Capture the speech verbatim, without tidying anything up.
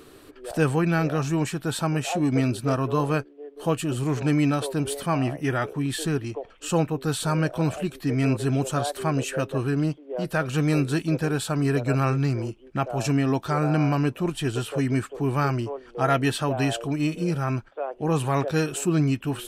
W tę wojnę angażują się te same siły międzynarodowe, choć z różnymi następstwami w Iraku i Syrii. Są to te same konflikty między mocarstwami światowymi i także między interesami regionalnymi. Na poziomie lokalnym mamy Turcję ze swoimi wpływami, Arabię Saudyjską i Iran oraz walkę sunnitów z